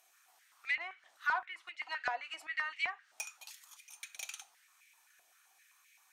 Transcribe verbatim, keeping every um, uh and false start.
मैंने half tea spoon जितना garlic इसमें डाल दिया।